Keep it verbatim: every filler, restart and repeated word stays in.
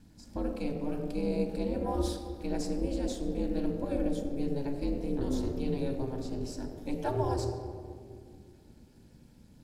¿Por qué? Porque queremos que la semilla es un bien de los pueblos, es un bien de la gente y no se tiene que comercializar. Estamos